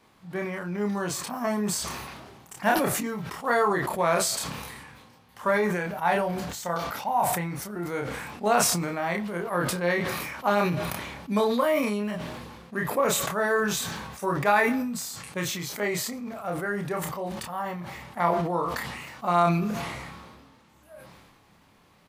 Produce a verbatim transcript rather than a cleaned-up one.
been here numerous times. I have a few prayer requests. Pray that I don't start coughing through the lesson tonight, but, or today. Um, Melaine requests prayers for guidance, that she's facing a very difficult time at work. Um,